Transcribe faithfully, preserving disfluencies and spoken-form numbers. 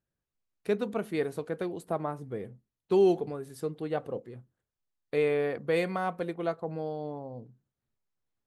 ¿Qué tú prefieres o qué te gusta más ver? Tú, como decisión tuya propia. Eh, ¿ve más películas como